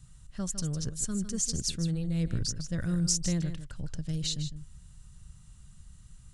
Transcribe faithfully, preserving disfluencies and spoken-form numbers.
Helston was at some distance from any neighbors of their own standard of cultivation.